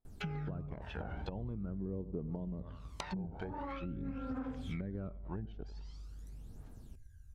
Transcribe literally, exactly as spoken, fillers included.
Flycatcher, the only member of the monotypic gene, Megarynchus.